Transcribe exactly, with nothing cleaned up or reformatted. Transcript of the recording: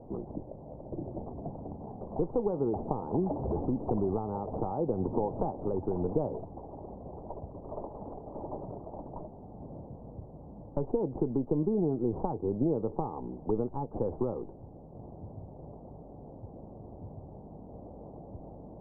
If the weather is fine, the sheep can be run outside and brought back later in the day. A shed should be conveniently sited near the farm with an access road.